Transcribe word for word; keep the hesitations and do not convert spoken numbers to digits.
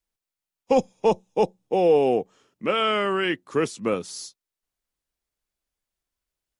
Ho, ho, ho, ho! Merry Christmas!